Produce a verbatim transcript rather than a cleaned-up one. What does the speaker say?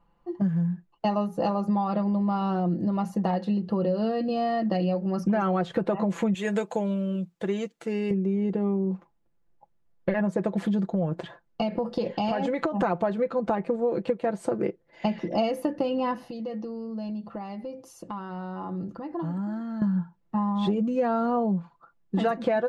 Aham. Elas, elas moram numa, numa cidade litorânea, daí algumas coisas. Não, acho que eu tô confundindo com Pretty Little. Eu não sei, tô confundindo com outra. É porque Pode essa, me contar, pode me contar que eu vou, que eu quero saber. é que essa tem a filha do Lenny Kravitz, a, como é que é o nome? Ah, Ah, genial. Já quero